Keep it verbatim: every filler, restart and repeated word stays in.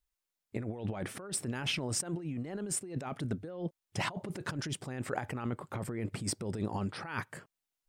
In a worldwide first, the National Assembly unanimously adopted the bill to help put the country's plan for economic recovery and peace building on track.